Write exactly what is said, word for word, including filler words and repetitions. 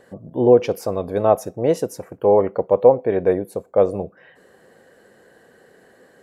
лочатся на двенадцать месяцев и только потом передаются в казну.